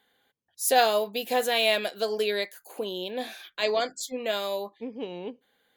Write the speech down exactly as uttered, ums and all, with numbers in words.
So, because I am the lyric queen, I want to know, mm-hmm.